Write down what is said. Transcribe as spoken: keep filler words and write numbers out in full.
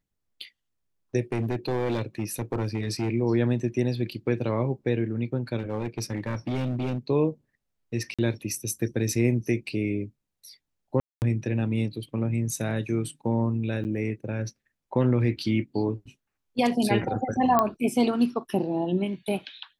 Depende todo del artista, por así decirlo. Obviamente tiene su equipo de trabajo, pero el único encargado de que salga bien, bien todo es que el artista esté presente, que los entrenamientos, con los ensayos, con las letras, con los equipos, Y al final, pues, etcétera. esa labor es el único que realmente